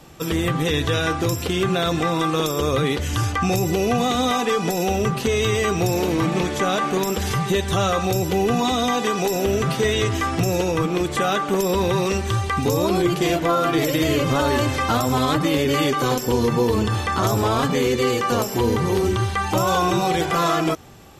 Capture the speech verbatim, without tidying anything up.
ভেজা দক্ষিণামলয় মহুয়ার মুখে মনু চাটন, হেথা মহুয়ার মুখে মনু চাটন। বনকে বলে রে ভাই আমাদের তপবন, আমাদের তপবন অমর কানন।